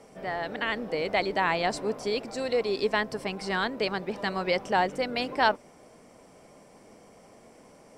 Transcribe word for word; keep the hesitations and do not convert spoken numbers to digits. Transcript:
من عندي داليدا عياش بوتيك جولري ايفنت وفينكجان، دايما بيهتموا باطلالتي، ميك اب